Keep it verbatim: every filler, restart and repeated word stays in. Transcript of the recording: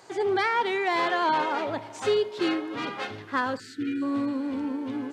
Doesn't matter at all. C Q, how smooth.